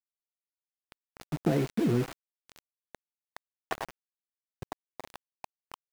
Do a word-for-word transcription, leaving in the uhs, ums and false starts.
basically.